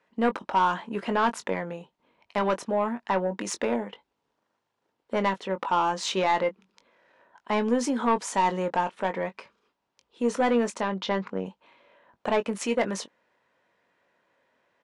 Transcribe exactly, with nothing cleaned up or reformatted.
"No, Papa, you cannot spare me, and what's more, I won't be spared." Then after a pause she added, "I am losing hope sadly about Frederick. He is letting us down gently, but I can see that Miss